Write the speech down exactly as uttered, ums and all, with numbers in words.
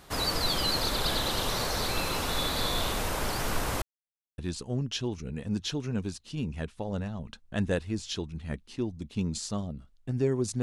that his own children and the children of his king had fallen out, and that his children had killed the king's son, and there was no